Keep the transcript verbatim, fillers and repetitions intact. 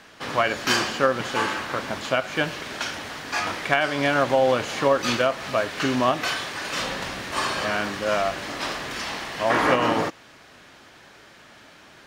quite a few services for conception. The calving interval is shortened up by two months, and uh, also